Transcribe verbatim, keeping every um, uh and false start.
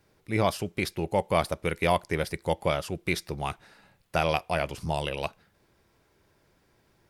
lihas supistuu koko ajan, sitä pyrkii aktiivisesti koko ajan supistumaan tällä ajatusmallilla.